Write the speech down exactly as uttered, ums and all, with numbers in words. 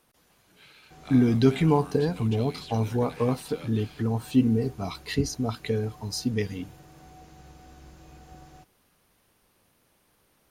Le documentaire montre en voix off les plans filmés par Chris Marker en Sibérie.